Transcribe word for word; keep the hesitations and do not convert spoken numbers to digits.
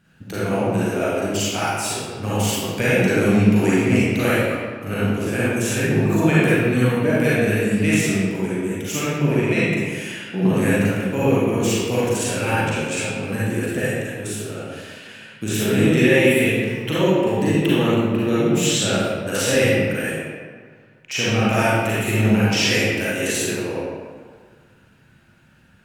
però della dello spazio, no, sono perdere ogni impoverimento, ecco, sarebbe, sarebbe come per l'Unione Europea perdere invece un impoverimento, sono impoverimenti, uno diventa più povero, quello sopporta e si arrangia, diciamo, non è divertente, questo, questo io direi che purtroppo dentro la cultura russa da sempre c'è una parte che non accetta di essere